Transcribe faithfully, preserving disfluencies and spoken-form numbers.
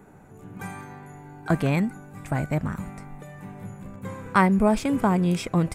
Again, dry them out. I'm brushing varnish onto